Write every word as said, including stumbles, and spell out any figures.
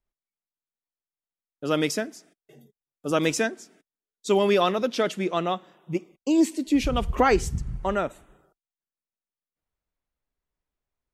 Does that make sense? Does that make sense? So when we honor the church, we honor the institution of Christ on earth.